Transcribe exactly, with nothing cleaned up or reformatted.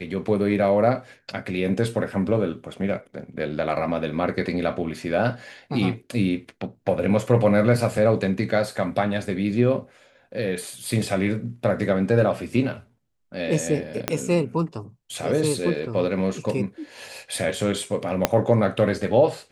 que yo puedo ir ahora a clientes, por ejemplo, del, pues mira, de, de- de la rama del marketing y la publicidad, Ajá. y, y po- podremos proponerles hacer auténticas campañas de vídeo eh, sin salir prácticamente de la oficina. Ese, e- ese es el Eh, punto. Ese es ¿Sabes? el Eh, punto. podremos... Es con- que, O sea, eso es, pues, a lo mejor con actores de voz.